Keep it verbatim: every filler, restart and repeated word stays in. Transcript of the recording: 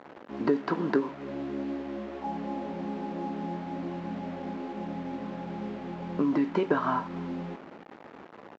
de ton dos. De tes bras.